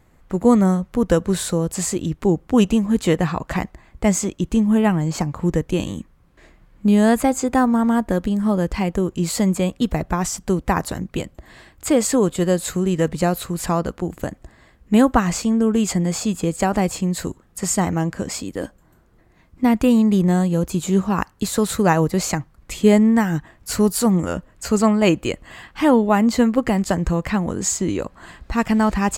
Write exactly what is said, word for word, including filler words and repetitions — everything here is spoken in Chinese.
不过呢，不得不说，这是一部不一定会觉得好看，但是一定会让人想哭的电影。女儿在知道妈妈得病后的态度一瞬间一百八十度大转变，这也是我觉得处理的比较粗糙的部分，没有把心路历程的细节交代清楚，这是还蛮可惜的。那电影里呢，有几句话一说出来我就想，天哪，戳中了，戳中泪点，害我完全不敢转头看我的室友，怕看到他